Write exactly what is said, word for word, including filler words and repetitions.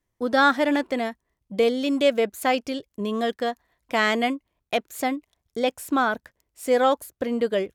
ഉദാഹരണത്തിന്, ഡെല്ലിന്റെ വെബ്സൈറ്റിൽ നിങ്ങൾക്ക് കാനൺ, എപ്സൺ, ലെക്സ്മാർക്ക്, സിറോക്സ് പ്രിന്ററുകൾ